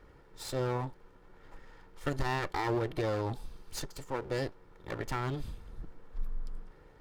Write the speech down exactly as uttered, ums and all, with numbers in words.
So for that, I would go sixty-four bit every time.